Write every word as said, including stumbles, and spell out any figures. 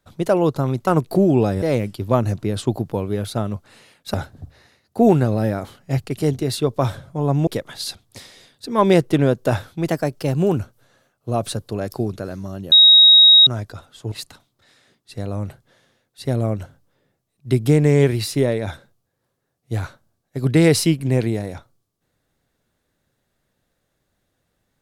Mitä luultaan, mitä on kuulla ja teidänkin vanhempien sukupolvia on saanut saa kuunnella ja ehkä kenties jopa olla mukemässä. Se mä oon miettinyt, että mitä kaikkea mun lapset tulee kuuntelemaan ja on aika sulista. Siellä on, siellä on degeneerisiä ja, ja designeriä ja